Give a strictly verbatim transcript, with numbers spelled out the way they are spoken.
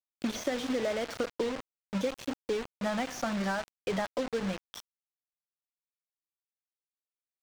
Il s'agit de la lettre O diacritée d'un accent grave et d'un ogonek.